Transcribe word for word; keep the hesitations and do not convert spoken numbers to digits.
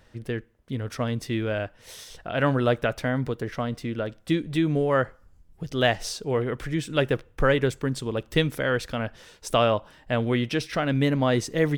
they're, you know, trying to, uh, I don't really like that term, but they're trying to like do, do more with less, or, or produce like the Pareto's principle, like Tim Ferriss kind of style, and where you're just trying to minimize every